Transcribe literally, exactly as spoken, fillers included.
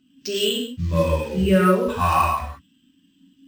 D Mo Yo Pop.